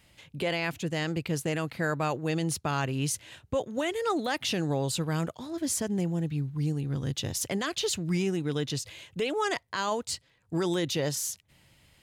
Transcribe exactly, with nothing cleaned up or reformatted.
get after them because they don't care about women's bodies. But when an election rolls around, all of a sudden they want to be really religious, and not just really religious. They want to out religious